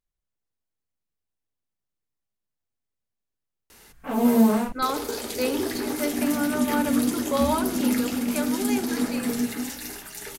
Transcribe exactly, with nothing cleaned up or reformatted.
Nossa, gente, vocês têm uma memória muito boa, amiga, porque eu não lembro disso.